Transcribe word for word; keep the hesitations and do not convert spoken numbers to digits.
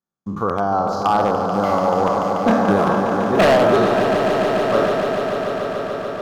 Perhaps, I don't know. Yeah. Yeah.